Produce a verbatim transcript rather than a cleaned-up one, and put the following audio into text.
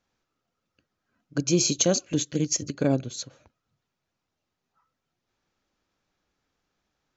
где сейчас плюс тридцать градусов